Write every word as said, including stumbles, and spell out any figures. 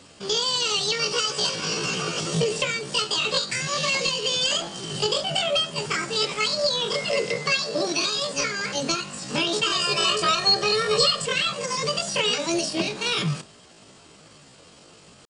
Yeah, you don't touch it. Some strong stuff there. Okay, olive oil goes in. So this is our mustard sauce. We have it right here. This is the spicy Ooh, that is, sauce. Is that very spicy? Can I try a little bit of it? Yeah, try it with a little bit of shrimp. Oh, and the shrimp there.